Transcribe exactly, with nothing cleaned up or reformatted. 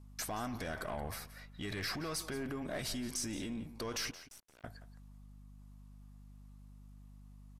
Schwanberg auf. Ihre Schulausbildung erhielt sie in Deutschland.